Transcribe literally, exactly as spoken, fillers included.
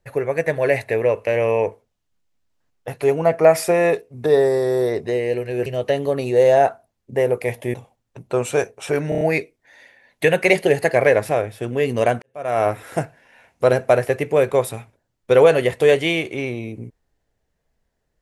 Disculpa que te moleste, bro, pero estoy en una clase de, de la universidad y no tengo ni idea de lo que estoy. Entonces, soy muy... Yo no quería estudiar esta carrera, ¿sabes? Soy muy ignorante para, para, para este tipo de cosas. Pero bueno, ya estoy allí y